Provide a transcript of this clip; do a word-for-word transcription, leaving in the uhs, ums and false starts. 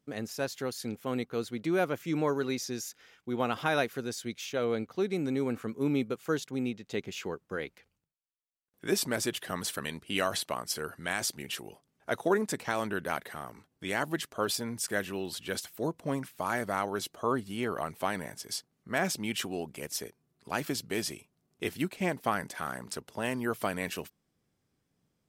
Ancestros Sinfónicos. We do have a few more releases we want to highlight for this week's show, including the new one from Umi, but first we need to take a short break. This message comes from N P R sponsor MassMutual. According to calendar dot com, the average person schedules just four point five hours per year on finances. MassMutual gets it. Life is busy. If you can't find time to plan your financial